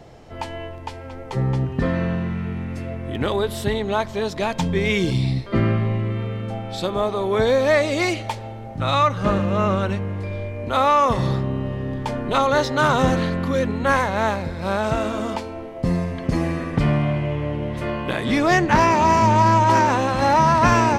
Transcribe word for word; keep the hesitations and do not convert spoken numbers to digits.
You know, it seems like there's got to be some other way. Lord, honey, no, no, let's not quit now. Now you and I,